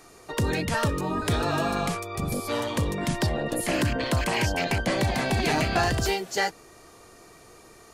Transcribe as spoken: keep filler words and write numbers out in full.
우린 가모여 웃어. 야빠 진짜